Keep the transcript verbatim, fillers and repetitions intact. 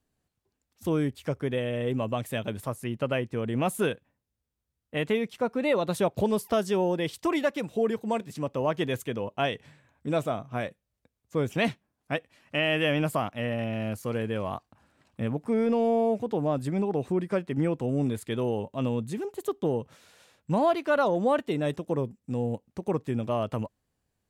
そういう企画で今バンキシャアーカイブさせていただいております。えー、っていう企画で私はこのスタジオで一人だけ放り込まれてしまったわけですけど、はい。皆さん、はい。そうですね。はい。えー、では皆さん、えー、それでは、えー、僕のことを、まあ自分のことを振り返ってみようと思うんですけど、あの、自分ってちょっと、周りから思われていないところの、ところっていうのが多分